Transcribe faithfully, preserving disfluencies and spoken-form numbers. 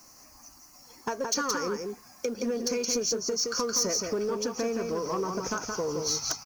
At the time, implementations of this concept were not available on other platforms.